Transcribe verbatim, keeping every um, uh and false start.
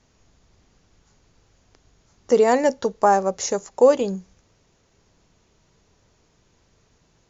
ты реально тупая вообще в корень